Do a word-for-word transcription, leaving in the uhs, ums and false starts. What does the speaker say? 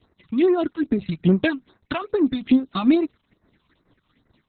நியூயார்க்கில் பேசிய கிளின்டன், ட்ரம்பின் பேச்சு அமெரிக்க